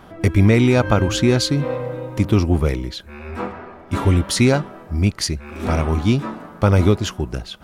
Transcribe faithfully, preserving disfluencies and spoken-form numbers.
Επιμέλεια παρουσίαση Τίτος Γουβέλης. Ηχοληψία, μίξη, παραγωγή Παναγιώτης Χούντας.